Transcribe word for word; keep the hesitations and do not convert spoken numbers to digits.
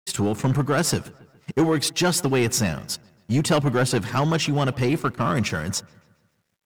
tool from Progressive. It works just the way it sounds. You tell Progressive how much you want to pay for car insurance,